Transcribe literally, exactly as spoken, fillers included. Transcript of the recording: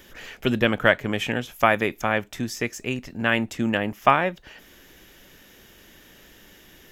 For the Democrat commissioners, five eight five, two six eight, nine two nine five.